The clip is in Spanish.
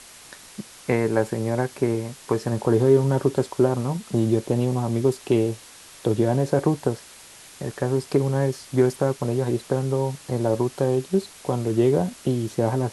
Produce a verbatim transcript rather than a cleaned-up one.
eh, la señora que, pues en el colegio había una ruta escolar, ¿no? Y yo tenía unos amigos que los llevan esas rutas. El caso es que una vez yo estaba con ellos ahí esperando en la ruta de ellos, cuando llega y se baja la